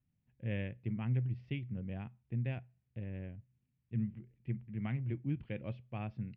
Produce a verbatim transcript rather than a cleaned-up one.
Øh, det mangler at blive set noget mere. Den der, øh, det, det mangler at blive udbredt også bare sådan